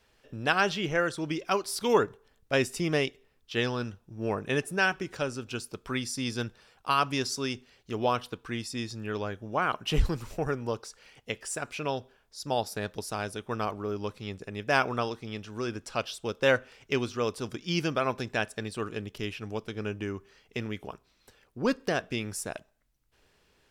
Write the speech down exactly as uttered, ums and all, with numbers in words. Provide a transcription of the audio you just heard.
Najee Harris will be outscored by his teammate Jaylen Warren. And it's not because of just the preseason. Obviously, you watch the preseason, you're like, wow, Jaylen Warren looks exceptional. Small sample size. Like, we're not really looking into any of that. We're not looking into really the touch split there. It was relatively even, but I don't think that's any sort of indication of what they're going to do in week one. With that being said,